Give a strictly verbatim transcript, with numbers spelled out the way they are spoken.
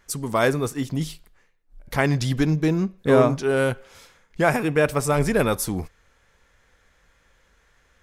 zu beweisen, dass ich nicht keine Diebin bin. Ja. Und äh, ja, Heribert, was sagen Sie denn dazu?